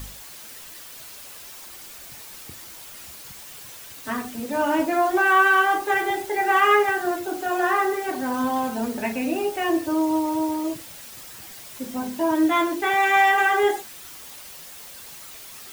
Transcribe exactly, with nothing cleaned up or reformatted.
Aquí roidulata destrevagano sotto la merda d'un trache di cantù. Si portano dantela